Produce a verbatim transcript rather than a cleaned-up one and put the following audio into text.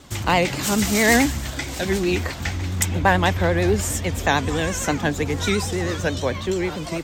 I come here every week to buy my produce. It's fabulous. Sometimes I get juices. I've bought jewelry from people.